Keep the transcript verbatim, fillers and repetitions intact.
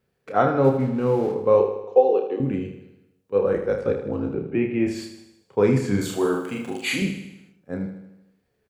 I don't know if you know about Call of Duty, but like that's like one of the biggest places where people cheat. And